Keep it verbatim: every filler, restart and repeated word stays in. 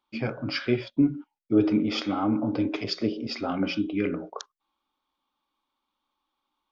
Bücher und Schriften über den Islam und den christlich-islamischen Dialog.